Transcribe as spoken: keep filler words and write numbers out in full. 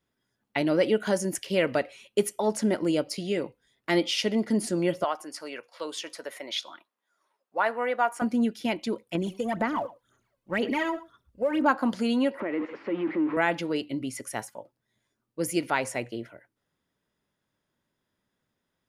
I know that your cousins care, but it's ultimately up to you, and it shouldn't consume your thoughts until you're closer to the finish line. Why worry about something you can't do anything about? Right now, worry about completing your credits so you can graduate and be successful, was the advice I gave her.